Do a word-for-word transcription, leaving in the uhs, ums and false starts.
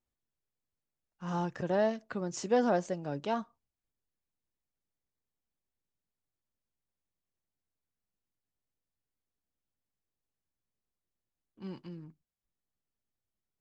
아, 그래? 그러면 집에서 할 생각이야? 응, 응.